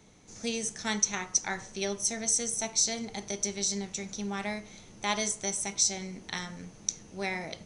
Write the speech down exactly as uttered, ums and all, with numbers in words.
please contact our field services section at the Division of Drinking Water. That is the section um, where